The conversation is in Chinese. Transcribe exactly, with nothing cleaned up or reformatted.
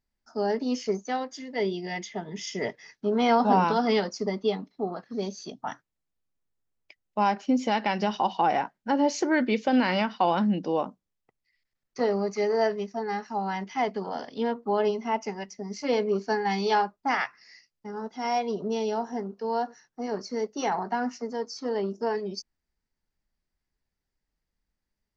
和历史交织的一个城市，里面有很多哇很有趣的店铺，我特别喜欢。哇，听起来感觉好好呀。那它是不是比芬兰要好玩很多？对，我觉得比芬兰好玩太多了，因为柏林它整个城市也比芬兰要大，然后它里面有很多很有趣的店，我当时就去了一个女